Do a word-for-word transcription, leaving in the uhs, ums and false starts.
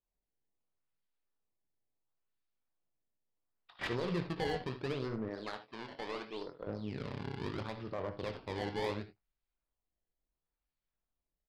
وبرضه في تواصل كده بين- مع الكنيسة برضه، فاهم يعني، واللي حافظت على تراثها برضه.